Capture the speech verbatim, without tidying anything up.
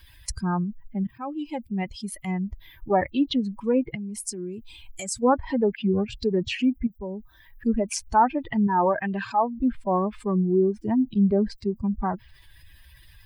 to come, and how he had met his end, were each as great a mystery as what had occurred to the three people who had started an hour and a half before from Willesden in those two compartments.